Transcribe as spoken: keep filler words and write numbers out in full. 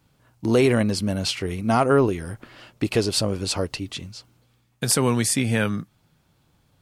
later in his ministry, not earlier, because of some of his hard teachings. And so when we see him